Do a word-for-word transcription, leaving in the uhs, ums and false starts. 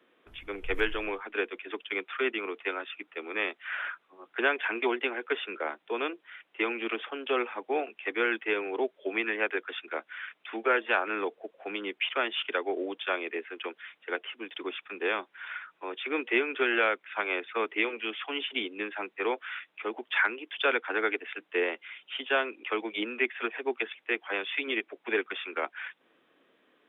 지금 개별 종목 하더라도 계속적인 트레이딩으로 대응하시기 때문에 그냥 장기 홀딩 할 것인가 또는 대형주를 손절하고 개별 대응으로 고민을 해야 될 것인가 두 가지 안을 놓고 고민이 필요한 시기라고 오후장에 대해서는 좀 제가 팁을 드리고 싶은데요. 어, 지금 대응 전략상에서 대형주 손실이 있는 상태로 결국 장기 투자를 가져가게 됐을 때 시장 결국 인덱스를 회복했을 때 과연 수익률이 복구될 것인가